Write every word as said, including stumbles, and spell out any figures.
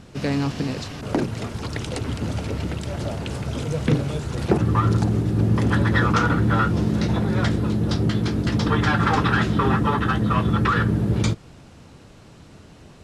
We're going up in it. We had four tanks, all four tanks after the brim.